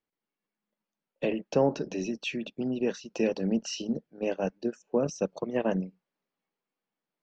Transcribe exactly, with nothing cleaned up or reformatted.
Elle tente des études universitaires de médecine mais rate deux fois sa première année.